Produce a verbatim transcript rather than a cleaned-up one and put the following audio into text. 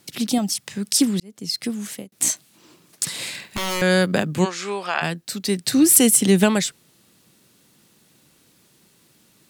expliquer un petit peu qui vous êtes et ce que vous faites. Euh, bah, bonjour à toutes et tous, c'est Sylvain. Moi, je